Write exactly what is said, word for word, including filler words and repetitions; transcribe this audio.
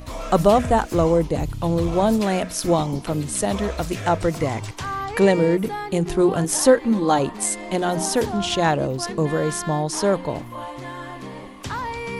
Above that lower deck, only one lamp swung from the center of the upper deck, glimmered and threw uncertain lights and uncertain shadows over a small circle.